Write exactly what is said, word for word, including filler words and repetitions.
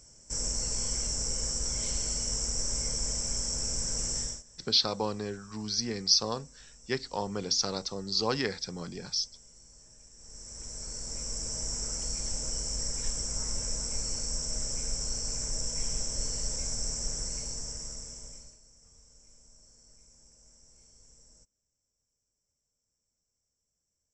به شبانه روزی انسان یک عامل سرطانزای احتمالی است.